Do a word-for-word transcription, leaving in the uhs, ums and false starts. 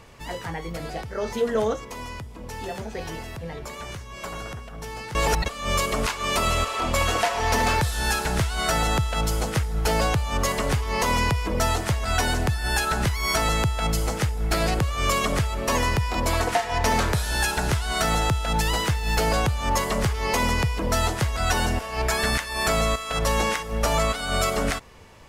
al canal de mi amiga Rosy Vlogs y vamos a seguir en la lista.